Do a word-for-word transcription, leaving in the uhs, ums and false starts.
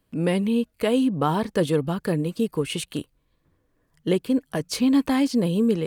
میں نے کئی بار تجربہ کرنے کی کوشش کی لیکن اچھے نتائج نہیں ملے۔